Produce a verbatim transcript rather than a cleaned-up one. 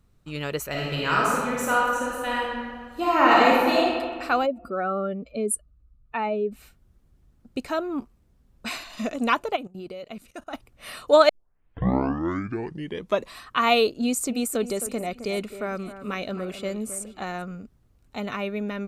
You notice anything else in yourself since then? Yeah, I think how I've grown is I've become, not that I need it, I feel like, well, it, I don't need it, but I used to be so disconnected from my emotions, um, and I remember